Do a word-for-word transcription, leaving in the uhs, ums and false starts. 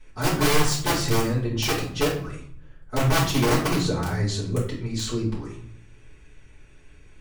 I grasped his hand and shook it gently, on which he opened his eyes and looked at me sleepily.